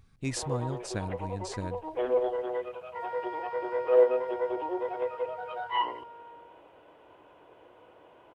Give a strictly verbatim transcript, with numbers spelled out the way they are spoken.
He smiled sadly and said,